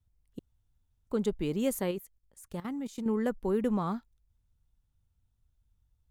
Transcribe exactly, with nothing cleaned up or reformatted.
கொஞ்சம் பெரிய size. Scan machine உள்ள போயிடுமா?